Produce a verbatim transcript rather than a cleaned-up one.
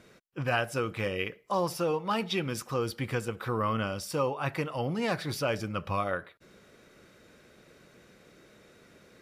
That's okay. Also, my gym is closed because of Corona, so I can only exercise in the park.